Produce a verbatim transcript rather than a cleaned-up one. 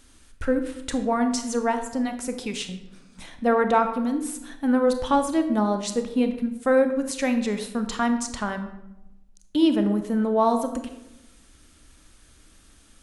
proof to warrant his arrest and execution. There were documents, and there was positive knowledge that he had conferred with strangers from time to time, even within the walls of the